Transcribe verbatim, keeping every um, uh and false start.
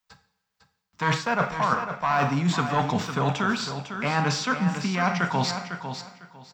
They're set apart by the use of vocal filters and a certain theatrical